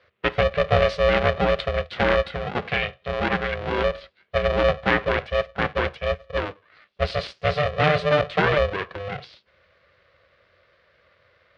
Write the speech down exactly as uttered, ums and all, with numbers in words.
If I get this, they were going to return to, okay, you would have removed, and you would have break my teeth, break my teeth. No, this is, this is, there is no turning back on this.